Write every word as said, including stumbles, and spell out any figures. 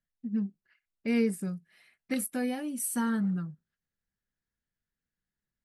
No, eso, te estoy avisando.